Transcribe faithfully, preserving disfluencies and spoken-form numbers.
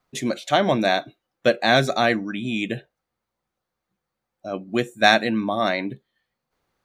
too much time on that, but as I read uh, with that in mind,